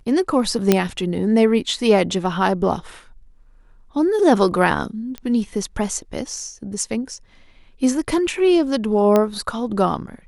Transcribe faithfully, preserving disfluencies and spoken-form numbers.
In the course of the afternoon they reached the edge of a high bluff. "On the level ground, beneath this precipice," said the Sphinx, "is the country of the dwarves called Gommard.